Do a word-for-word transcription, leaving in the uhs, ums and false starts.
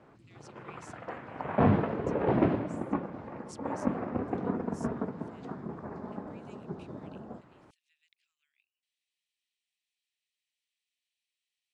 There's a grace in it, expressing the local song of hymn and breathing in purity beneath the vivid coloring.